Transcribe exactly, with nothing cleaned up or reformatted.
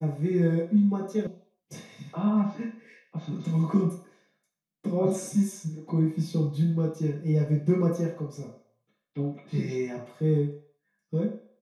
avait euh, une matière. Ah, tu te rends compte? trente-six le coefficient d'une matière. Et il y avait deux matières comme ça. Donc, si je- Et après, ouais.